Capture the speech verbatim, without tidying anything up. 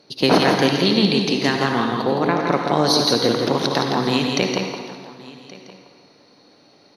che i fratellini litigavano ancora a proposito del portamonete